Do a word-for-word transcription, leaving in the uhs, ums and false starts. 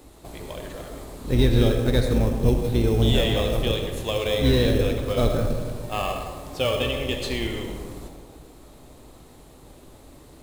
while you're driving. It gives you, like, I guess, a more boat feel. When yeah, you like feel like you're floating. Yeah, or you feel like a boat. Okay. Um, so then you can get to